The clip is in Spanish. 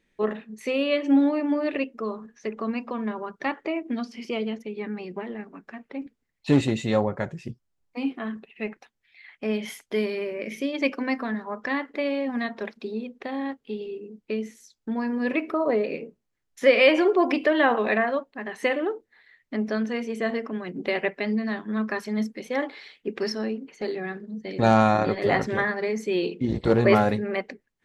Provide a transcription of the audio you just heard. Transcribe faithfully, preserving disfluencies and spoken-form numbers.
Por, sí, es muy, muy rico. Se come con aguacate. No sé si allá se llama igual aguacate. Sí, sí, sí, aguacate, sí. Sí, ah, perfecto. Este, sí, se come con aguacate, una tortillita y es muy, muy rico. Eh, se, es un poquito elaborado para hacerlo, entonces sí se hace como en- de repente en una ocasión especial y pues hoy celebramos el Día Claro, de claro, las claro. Madres y Y tú eres pues madre. me,